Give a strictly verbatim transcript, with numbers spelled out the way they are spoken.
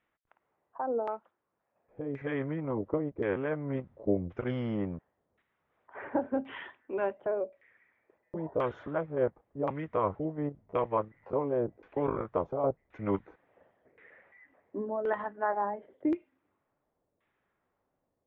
Hallå? Hei hei, minun kaikkein lemmikkum Triin. No ciao. Mitäs läheb ja mitä huvittavat olet korda saatnud? Mul läheb väga hästi.